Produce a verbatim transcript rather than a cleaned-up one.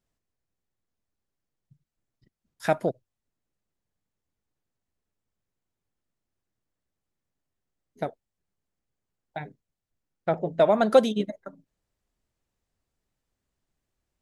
ครับผมครับครับครับผมแต่ว่ามันก็ดีนะครับ